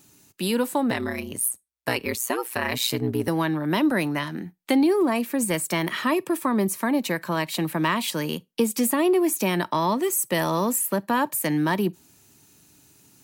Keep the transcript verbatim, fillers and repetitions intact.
Beautiful memories. But your sofa shouldn't be the one remembering them. The new life-resistant, high-performance furniture collection from Ashley is designed to withstand all the spills, slip-ups, and muddy